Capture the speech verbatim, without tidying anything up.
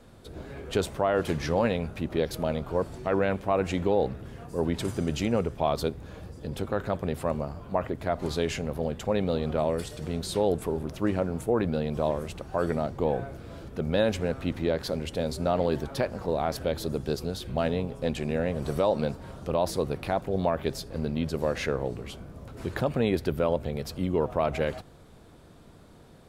Just prior to joining P P X Mining Corp, I ran Prodigy Gold, where we took the Magino deposit and took our company from a market capitalization of only twenty million dollars to being sold for over three hundred forty million dollars to Argonaut Gold. The management at P P X understands not only the technical aspects of the business, mining, engineering, and development, but also the capital markets and the needs of our shareholders. The company is developing its Igor project